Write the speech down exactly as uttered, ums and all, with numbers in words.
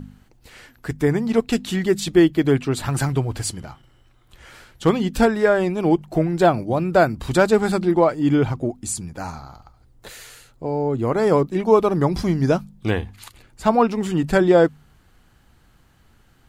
그때는 이렇게 길게 집에 있게 될 줄 상상도 못했습니다. 저는 이탈리아에 있는 옷 공장, 원단, 부자재 회사들과 일을 하고 있습니다. 어, 열에 여, 일곱, 여덟은 명품입니다. 네. 삼월 중순 이탈리아의